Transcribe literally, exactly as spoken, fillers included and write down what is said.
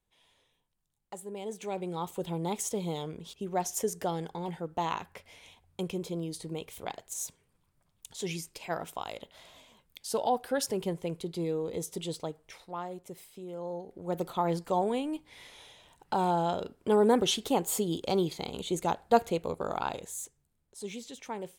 As the man is driving off with her next to him, he rests his gun on her back and continues to make threats. So she's terrified. So all Kirsten can think to do is to just like try to feel where the car is going. Uh, now remember, she can't see anything. She's got duct tape over her eyes. So she's just trying to